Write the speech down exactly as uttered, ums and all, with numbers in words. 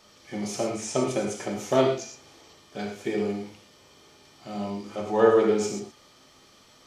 in some, some sense, confront that feeling um, of wherever it is